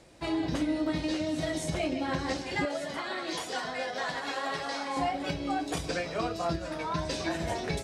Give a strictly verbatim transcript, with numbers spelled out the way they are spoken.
Señor,